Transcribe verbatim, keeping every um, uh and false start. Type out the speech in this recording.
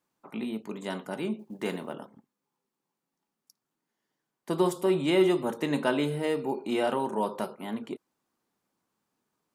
आपके लिए ये पूरी जानकारी देने वाला हूँ। तो दोस्तों ये जो भर्ती निकाली है वो ए आर ओ रोहतक यानी कि